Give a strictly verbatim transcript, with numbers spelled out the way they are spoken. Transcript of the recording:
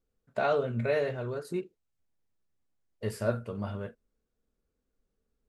en redes, algo así. Exacto, más ver.